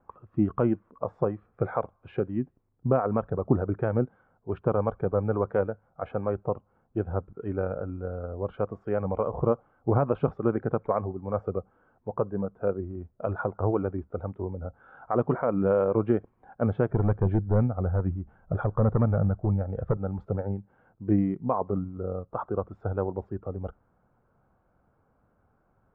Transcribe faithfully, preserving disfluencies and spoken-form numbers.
في قيد الصيف في الحر الشديد باع المركبة كلها بالكامل واشترى مركبة من الوكالة عشان ما يضطر يذهب إلى ورشات الصيانة مرة أخرى. وهذا الشخص الذي كتبت عنه بالمناسبة مقدمة هذه الحلقة هو الذي استلهمته منها. على كل حال روجيه، أنا شاكر لك جدا على هذه الحلقة. نتمنى أن نكون يعني أفدنا المستمعين ببعض التحضيرات السهلة والبسيطة لمركبة